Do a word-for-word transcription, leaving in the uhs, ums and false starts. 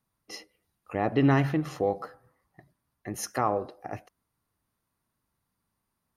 grabbed a knife and fork and scowled at